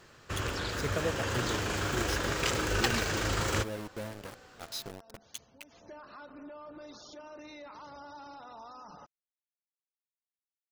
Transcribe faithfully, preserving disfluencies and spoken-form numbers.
Ssekabaka Uganda asooka